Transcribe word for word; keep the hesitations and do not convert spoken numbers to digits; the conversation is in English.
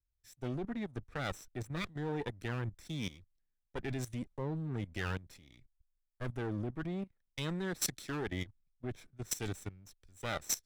The liberty of the press is not merely a guarantee, but it is the only guarantee of their liberty and their security which the citizens possess.